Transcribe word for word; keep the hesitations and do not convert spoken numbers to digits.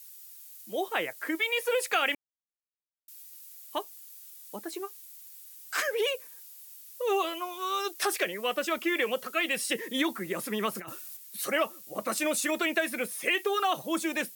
もはやクビにするしかありは私がクビ？あの確かに私は給料も高いですしよく休みますが、それは私の仕事に対する正当な報酬です。